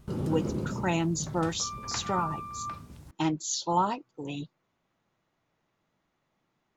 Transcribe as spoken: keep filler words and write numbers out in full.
with transverse stripes and slightly